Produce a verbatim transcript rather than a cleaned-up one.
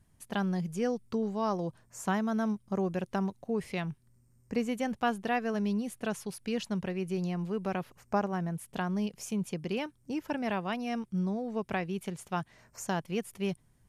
иностранных дел Тувалу Саймоном Робертом Кофи. Президент поздравила министра с успешным проведением выборов в парламент страны в сентябре и формированием нового правительства в соответствии